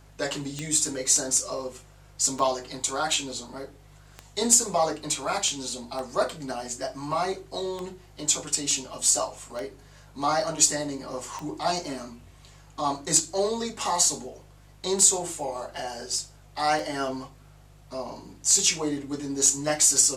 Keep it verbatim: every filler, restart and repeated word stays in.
that can be used to make sense of symbolic interactionism, right? In symbolic interactionism, I recognize that my own interpretation of self, right, my understanding of who I am, um, is only possible insofar as I am um, situated within this nexus of